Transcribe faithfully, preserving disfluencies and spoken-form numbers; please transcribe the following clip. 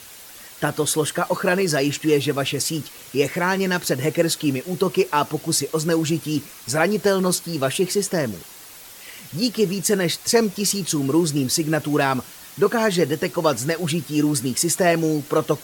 Tato složka ochrany zajišťuje, že vaše síť je chráněna před hackerskými útoky a pokusy o zneužití zranitelností vašich systémů. Díky více než třem tisícům různým signaturám dokáže detekovat zneužití různých systémů, protokolů